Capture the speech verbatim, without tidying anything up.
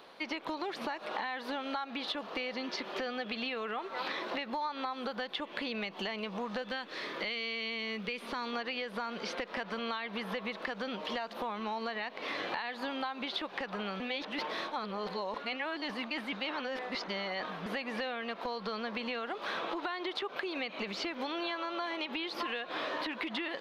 Diyecek olursak Erzurum'dan birçok değerin çıktığını biliyorum ve bu anlamda da çok kıymetli. Hani burada da e, destanları yazan işte kadınlar, biz de bir kadın platformu olarak Erzurum'dan birçok kadının meclis anadolu yani öyle işte bize güzel örnek olduğunu biliyorum. Bu bence çok kıymetli bir şey. Bunun yanında hani bir sürü türkücü